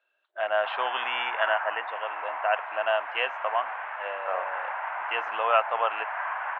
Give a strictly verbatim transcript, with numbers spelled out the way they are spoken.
أنا شغلي أنا حاليًا شغال أنت عارف إن أنا امتياز طبعًا، آه. آآ امتياز اللي هو يعتبر ل